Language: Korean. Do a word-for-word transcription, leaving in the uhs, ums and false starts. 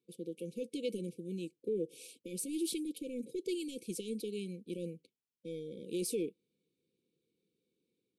저도 좀 설득이 되는 부분이 있고, 말씀해주신 것처럼 코딩이나 디자인적인 이런 어, 예술